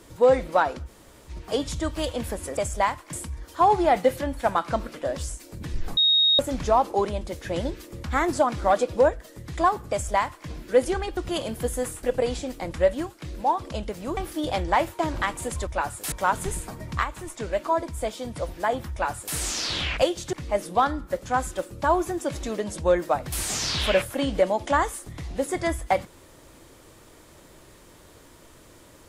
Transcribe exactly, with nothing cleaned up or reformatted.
worldwide. H two K Infosys Test Labs, how we are different from our competitors. Job-oriented training, hands-on project work, cloud test lab, resume to K Infosys preparation and review, mock interview, fee and lifetime access to classes. Classes, access to recorded sessions of live classes. H two has won the trust of thousands of students worldwide. For a free demo class, visit us at